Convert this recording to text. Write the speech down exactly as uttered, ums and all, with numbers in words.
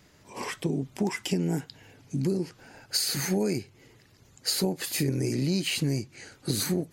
что у Пушкина был свой собственный личный звук.